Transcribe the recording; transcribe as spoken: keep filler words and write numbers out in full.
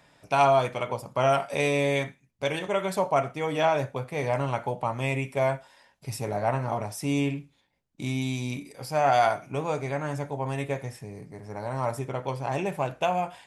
estaba y toda la cosa. Para, eh, pero yo creo que eso partió ya después que ganan la Copa América, que se la ganan a Brasil. Y, o sea, luego de que ganan esa Copa América, que se, que se la ganan a Brasil, y toda la cosa, a él le faltaba